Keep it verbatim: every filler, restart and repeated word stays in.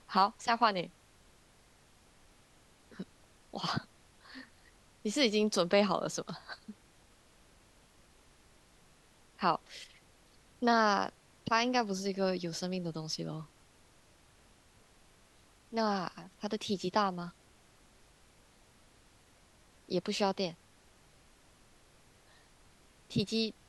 好，现在换你。哇，你是已经准备好了是吗？好，那它应该不是一个有生命的东西咯。那它的体积大吗？也不需要电。体积